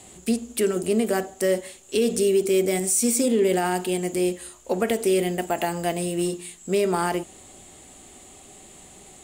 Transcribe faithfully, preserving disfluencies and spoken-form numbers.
පිච්චුණු ගිනිගත් ඒ ජීවිතේ දැන් සිසිල් වෙලා කියන දේ ඔබට තේරෙන්න පටන් ගනීවි. මේ මාර්ග